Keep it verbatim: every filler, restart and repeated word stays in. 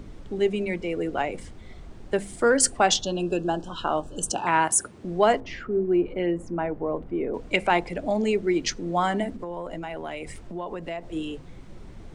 living your daily life, the first question in good mental health is to ask, what truly is my worldview? If I could only reach one goal in my life, what would that be?